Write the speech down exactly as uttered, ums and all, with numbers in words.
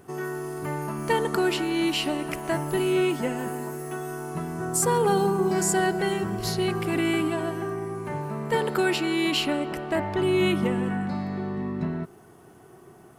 Ten kožíšek teplý je, celou zemi přikryje. Ten kožíšek teplý je,